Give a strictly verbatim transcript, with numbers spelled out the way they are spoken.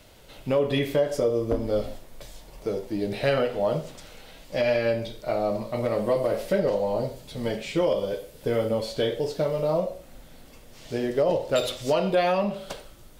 No defects other than the, the, the inherent one. And um, I'm going to rub my finger along to make sure that there are no staples coming out. There you go. That's one down.